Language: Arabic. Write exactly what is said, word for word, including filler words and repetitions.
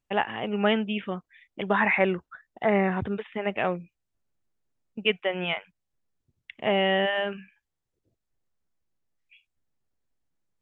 لا المياه نظيفة، البحر حلو. آه هتنبسط هناك قوي، جدا يعني. آه